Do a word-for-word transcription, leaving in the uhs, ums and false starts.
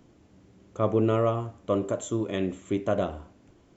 Carbonara Tonkatsu and Fritada